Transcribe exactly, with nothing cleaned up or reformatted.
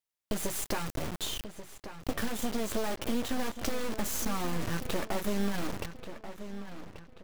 is a stoppage, is a stoppage, because it is like interrupting a song after every note, after every note, after